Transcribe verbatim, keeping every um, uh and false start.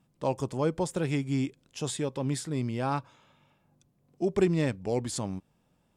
Toľko tvoj postreh, Iggy, čo si o tom myslím ja. Úprimne, bol by som